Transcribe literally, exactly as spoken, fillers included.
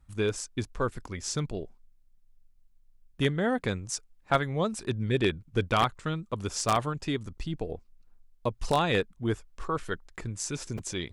This is perfectly simple. The Americans, having once admitted the doctrine of the sovereignty of the people, apply it with perfect consistency.